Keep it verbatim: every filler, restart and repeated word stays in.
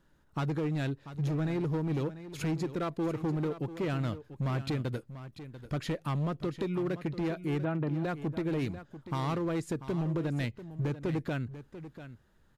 അത് കഴിഞ്ഞാൽ juvenile ഹോമിലോ Sree Chitra power ഹോമിലോ ഒക്കെയാണ് മാറ്റേണ്ടത്. പക്ഷെ അമ്മത്തൊട്ടിലൂടെ കിട്ടിയ ഏതാണ്ട് എല്ലാ കുട്ടികളെയും ആറു വയസ്സെത്തും മുമ്പ് തന്നെ ദത്തെടുക്കാൻ